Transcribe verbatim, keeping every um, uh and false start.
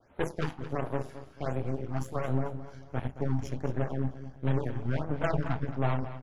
تثبت بتوظف هذه المصدر أنه راح يكون بشكل دائم مليء بالماء، وهذا راح يطلع